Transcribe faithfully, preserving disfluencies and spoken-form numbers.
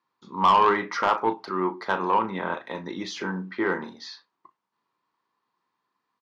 Maury travelled through Catalonia and the Eastern Pyrenees.